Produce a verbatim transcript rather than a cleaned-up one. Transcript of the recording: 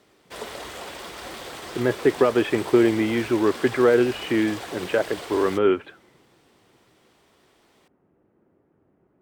Domestic rubbish, including the usual refrigerators, shoes, and jackets, were removed.